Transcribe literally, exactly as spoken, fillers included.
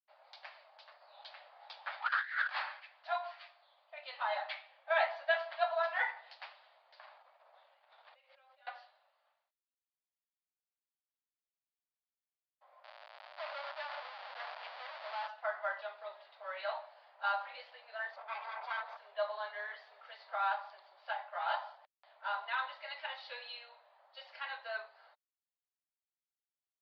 Oh, can't get high up. All right, so that's the double under. The last part of our jump rope tutorial. Uh, previously we learned some jumps, some double unders, some crisscross, and some side cross. Um, now I'm just going to kind of show you just kind of the